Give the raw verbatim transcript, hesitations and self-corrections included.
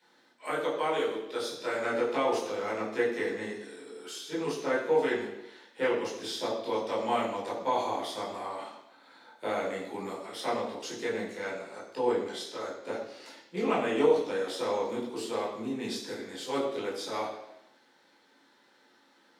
Aika paljon, kun tässä näitä taustoja aina tekee, niin sinusta ei kovin helposti saa tuolta maailmalta pahaa sanaa ää, niin kuin sanotuksi kenenkään toimesta. Että millainen johtaja sä oot? Nyt kun sä oot ministeri, niin soittelet sä